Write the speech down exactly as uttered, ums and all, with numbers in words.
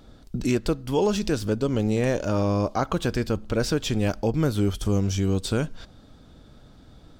Je to dôležité zvedomenie, ako ťa tieto presvedčenia obmedzujú v tvojom živote.